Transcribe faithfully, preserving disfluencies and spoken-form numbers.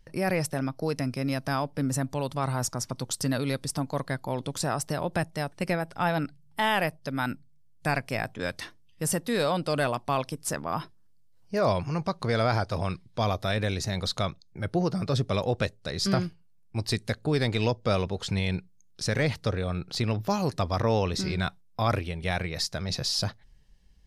järjestelmä kuitenkin ja tämä oppimisen polut varhaiskasvatuksesta sinne yliopiston korkeakoulutukseen asti ja opettajat tekevät aivan äärettömän tärkeää työtä ja se työ on todella palkitsevaa. Joo, mun on pakko vielä vähän tuohon palata edelliseen, koska me puhutaan tosi paljon opettajista, mm. mutta sitten kuitenkin loppujen lopuksi niin se rehtori on, siinä on valtava rooli mm. siinä arjen järjestämisessä.